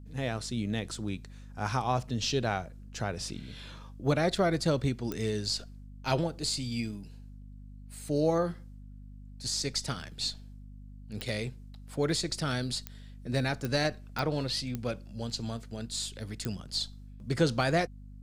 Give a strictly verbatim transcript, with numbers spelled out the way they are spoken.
hey, I'll see you next week. Uh, how often should I try to see you? What I try to tell people is I want to see you four to six times. Okay? Four to six times. And then after that, I don't want to see you but once a month, once every two months. Because by that